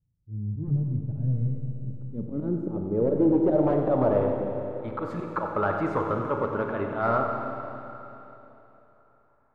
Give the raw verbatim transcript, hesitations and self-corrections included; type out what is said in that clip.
हिंदू हे दिसाळे उक्तेपणान साम्यवादी विचार मांडटा मरे. ही कसली कपलाची स्वतंत्र पत्रकारिता.